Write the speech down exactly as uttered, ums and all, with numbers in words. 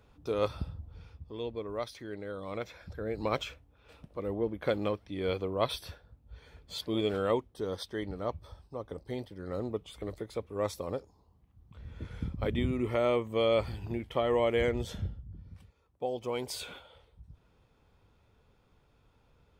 Uh, a little bit of rust here and there on it. There ain't much, but I will be cutting out the uh, the rust, smoothing her out, uh, straightening it up. I'm not going to paint it or none, but just going to fix up the rust on it. I do have uh, new tie rod ends, ball joints,